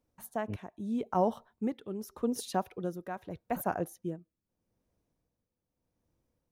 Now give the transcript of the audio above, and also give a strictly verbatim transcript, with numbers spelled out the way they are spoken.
dass da K I auch mit uns Kunst schafft oder sogar vielleicht besser als wir.